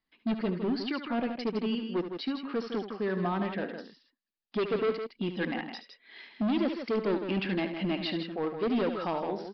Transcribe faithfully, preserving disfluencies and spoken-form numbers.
You can boost your productivity with two crystal clear monitors. Gigabit Ethernet. Need a stable internet connection for video calls,